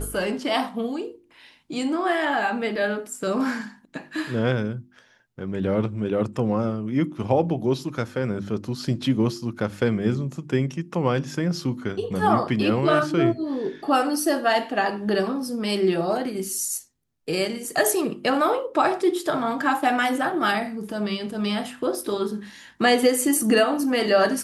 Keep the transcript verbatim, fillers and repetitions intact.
maçante, é ruim e não é a melhor opção. né? É melhor, melhor tomar. E o- rouba o gosto do café, né? Pra tu sentir gosto do café mesmo, tu tem que tomar ele sem açúcar. Na minha Então, e opinião, é isso aí. quando, quando você vai para grãos melhores, eles, assim, eu não importo de tomar um café mais amargo também, eu também acho gostoso. Mas esses grãos melhores